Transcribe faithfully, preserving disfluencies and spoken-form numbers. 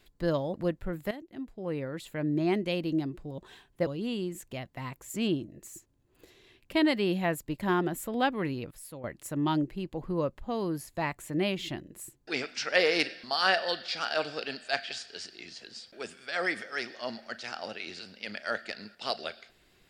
bill would prevent employers from mandating employees get vaccines. Kennedy has become a celebrity of sorts among people who oppose vaccinations. We have traded mild childhood infectious diseases with very, very low mortalities in the American public